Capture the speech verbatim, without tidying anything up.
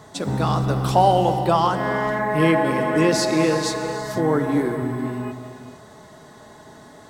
of God, the call of God, amen, this is for you.